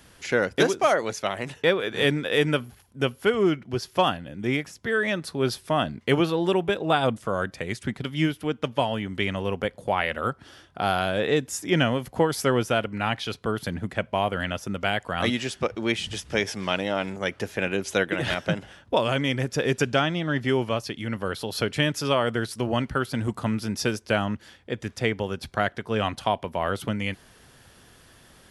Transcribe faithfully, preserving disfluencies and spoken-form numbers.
Sure, this was, part was fine. It, and and the the food was fun, and the experience was fun. It was a little bit loud for our taste. We could have used with the volume being a little bit quieter. Uh, it's, you know, of course, there was that obnoxious person who kept bothering us in the background. Oh, you just we should just pay some money on like definitives that are going to yeah. happen. Well, I mean, it's a, it's a dining review of us at Universal, so chances are there's the one person who comes and sits down at the table that's practically on top of ours when the